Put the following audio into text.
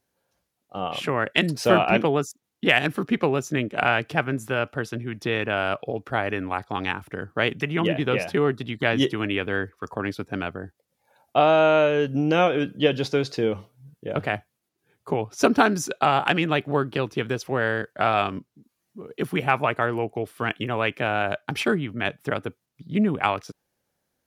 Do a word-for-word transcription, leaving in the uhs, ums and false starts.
Um, sure. And so for people listening, yeah, and for people listening, uh, Kevin's the person who did uh, Old Pride and Lack Long After, right? Did you only yeah, do those yeah. two, or did you guys yeah. do any other recordings with him ever? Uh, no, it, yeah, just those two. Yeah. Okay. Cool. Sometimes, uh, I mean, like we're guilty of this, where um, if we have like our local friend, you know, like uh, I'm sure you've met throughout the, you knew Alex.